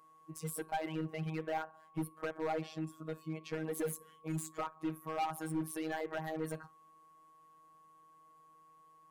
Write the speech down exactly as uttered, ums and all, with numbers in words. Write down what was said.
anticipating and thinking about his preparations for the future. And this is instructive for us, as we've seen Abraham is a